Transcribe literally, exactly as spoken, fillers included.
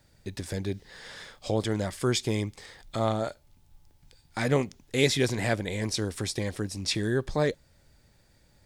it defended Halter in that first game. Uh, I don't. A S U doesn't have an answer for Stanford's interior play.